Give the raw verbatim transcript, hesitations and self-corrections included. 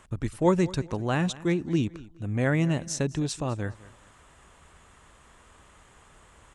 But before they took the last great leap, the marionette said to his father,